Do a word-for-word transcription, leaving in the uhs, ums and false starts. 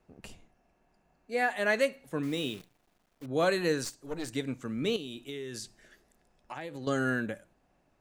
Yeah, and I think for me, what it is, what it is given for me is I've learned